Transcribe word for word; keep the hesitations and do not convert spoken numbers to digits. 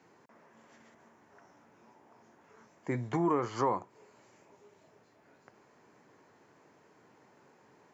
ты дура жо